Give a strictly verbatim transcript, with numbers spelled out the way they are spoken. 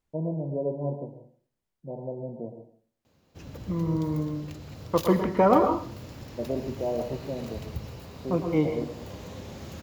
¿Cómo me envió los muertos normalmente? Mm, ¿Papel picado? Papel picado, justamente. Ok.